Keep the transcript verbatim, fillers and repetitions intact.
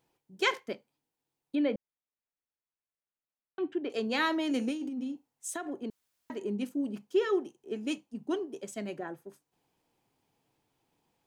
gerte ina ƴamtude e ñaameele leydi ndi sabu ina e ndefuuji keewɗi e leƴƴi gonɗi e Sénégal fof.